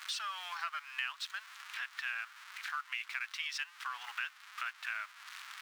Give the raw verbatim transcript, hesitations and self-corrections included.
So, I have an announcement that uh, you've heard me kind of teasing for a little bit, but uh,